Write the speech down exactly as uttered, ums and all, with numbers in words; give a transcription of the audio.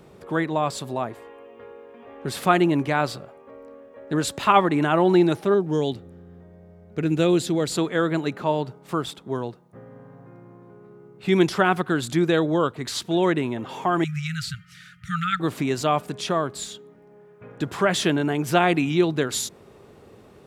great loss of life. There's fighting in Gaza. There is poverty not only in the third world, but in those who are so arrogantly called first world. Human traffickers do their work, exploiting and harming the innocent. Pornography is off the charts. Depression and anxiety yield their